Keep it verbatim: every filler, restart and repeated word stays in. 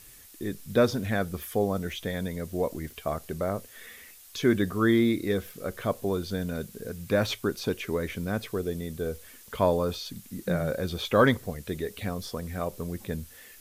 it doesn't have the full understanding of what we've talked about. To a degree, if a couple is in a, a desperate situation, that's where they need to call us uh, as a starting point to get counseling help, and we can